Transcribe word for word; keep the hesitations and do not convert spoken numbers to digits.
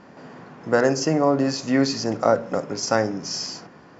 balancing all these views is an art not A science